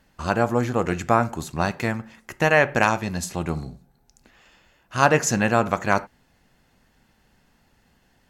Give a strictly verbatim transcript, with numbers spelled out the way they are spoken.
Hada vložilo do džbánku s mlékem, které právě neslo domů. Hádek se nedal dvakrát